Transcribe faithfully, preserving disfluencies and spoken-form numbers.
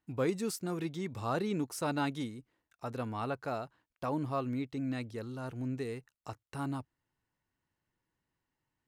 ಬೈಜುಸ್ನವ್ರಿಗಿ ಭಾರೀ ನುಕ್ಸಾನಾಗಿ ಅದ್ರ ಮಾಲಕ ಟೌನ್ಹಾಲ್ ಮೀಟಿಂಗ್ನ್ಯಾಗ್ ಯಲ್ಲಾರ್ ಮುಂದೇ ಅತ್ತಾನ.